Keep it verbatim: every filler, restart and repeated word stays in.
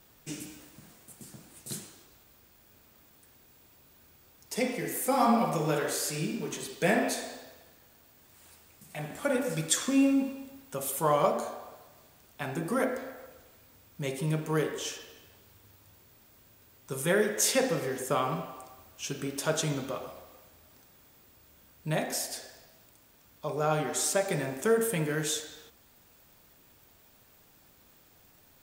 Take your thumb of the letter C, which is bent, and put it between the frog and the grip, making a bridge. The very tip of your thumb should be touching the bow. Next, allow your second and third fingers